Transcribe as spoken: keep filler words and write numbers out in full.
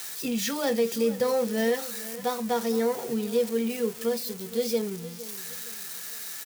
Il joue avec les Denver Barbarians où il évolue au poste de deuxième ligne.